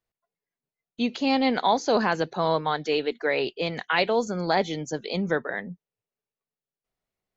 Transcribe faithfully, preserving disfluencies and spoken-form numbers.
Buchanan also has a poem on David Gray in "Idyls and Legends of Inverburn".